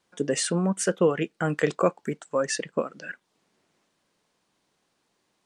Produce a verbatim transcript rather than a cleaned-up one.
dai sommozzatori anche il Cockpit Voice Recorder.